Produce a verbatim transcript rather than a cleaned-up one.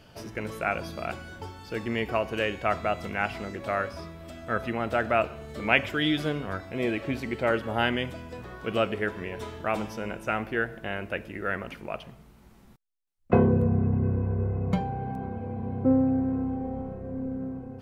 This is going to satisfy. So give me a call today to talk about some National guitars. Or if you want to talk about the mics we're using or any of the acoustic guitars behind me, we'd love to hear from you. Robinson at SoundPure, and thank you very much for watching.